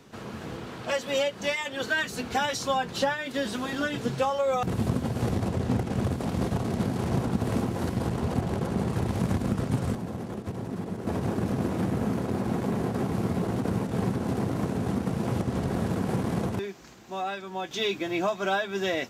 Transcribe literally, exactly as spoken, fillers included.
As we head down, you'll notice the coastline changes and we leave the Dollarite. My, over my jig, and he hovered over there.